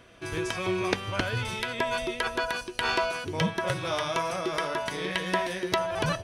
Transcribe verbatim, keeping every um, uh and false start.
बिसम पई मोकला